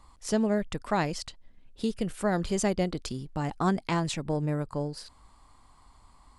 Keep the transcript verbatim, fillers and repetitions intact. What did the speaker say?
Similar to Christ, he confirmed his identity by unanswerable miracles.